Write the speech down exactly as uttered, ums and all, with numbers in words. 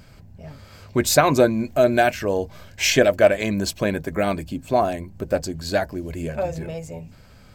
Yeah. Which sounds un- unnatural. Shit, I've got to aim this plane at the ground to keep flying, but that's exactly what he had oh, to do. That was amazing.